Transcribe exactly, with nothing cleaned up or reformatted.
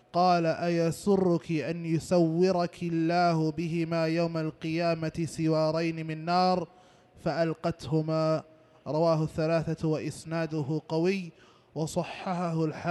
قال أيسرك أن يسورك الله بهما يوم القيامة سوارين من نار فألقتهما. رواه الثلاثة وإسناده قوي وصححه الحاكم.